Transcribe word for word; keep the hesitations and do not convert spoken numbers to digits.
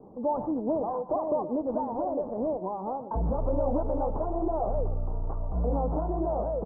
I'm going to see you win. Okay. Fuck up, niggas, I ain't listen here. one hundred. I jump in no whip and no turning up. Hey. And no turning up. Hey.